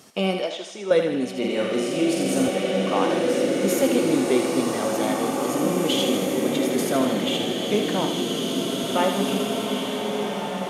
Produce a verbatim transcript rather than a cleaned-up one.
and as you'll see later in this video, is used in some of the new products. The second new big thing that was added is a new machine, which is the sewing machine. Big copy, five hundred